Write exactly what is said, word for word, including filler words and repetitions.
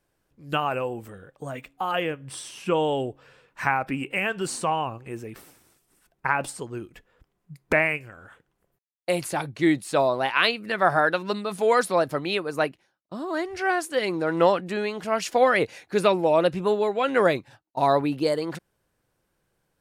not over. Like, I am so happy. And the song is a f- absolute banger. It's a good song. Like, I've never heard of them before. So, like, for me, it was like, oh, interesting. They're not doing Crush forty. Because a lot of people were wondering, are we getting